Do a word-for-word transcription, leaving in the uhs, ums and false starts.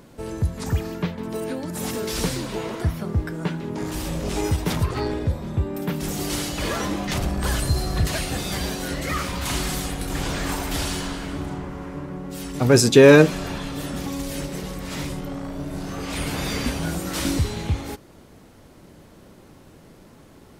浪费时间。